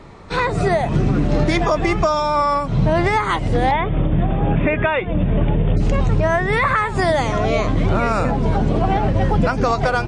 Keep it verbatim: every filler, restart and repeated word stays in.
ハウス。ピンポンピンポン。夜ハウス？正解。夜ハウスだよね。うん。なんかわからん。